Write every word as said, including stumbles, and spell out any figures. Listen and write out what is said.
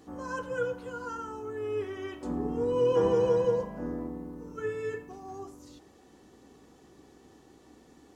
that will carry two. We both